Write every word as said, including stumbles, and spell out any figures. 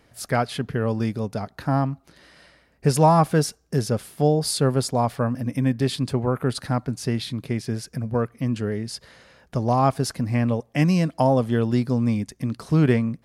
scott shapiro legal dot com. His law office is a full-service law firm, and in addition to workers' compensation cases and work injuries, the law office can handle any and all of your legal needs, including